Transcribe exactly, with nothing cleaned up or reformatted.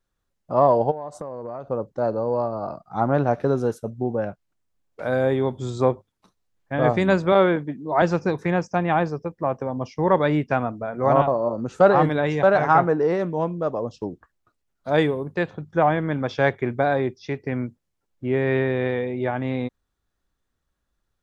اه، وهو اصلا ولا بعت ولا بتاع ده، هو عاملها كده زي سبوبة يعني. ايوه بالظبط. يعني في فاهمك. ناس بقى ب- عايزه ت... في ناس تانية عايزه تطلع تبقى مشهوره باي تمن بقى، اللي هو انا اه اه، مش فارق هعمل مش اي فارق حاجه. هعمل ايه، المهم ابقى مشهور. ايوه بتدخل تطلع يعمل مشاكل بقى، يتشتم، ي... يعني